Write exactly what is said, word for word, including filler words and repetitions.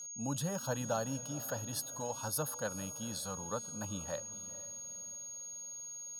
مجھے خریداری کی فہرست کو حذف کرنے کی ضرورت نہیں ہے۔